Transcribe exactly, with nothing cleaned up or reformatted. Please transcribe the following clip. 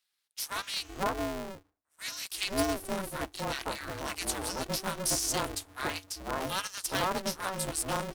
drumming really came to the forefront in that era, like in terms of the drum set, right? A lot of the time the drums was not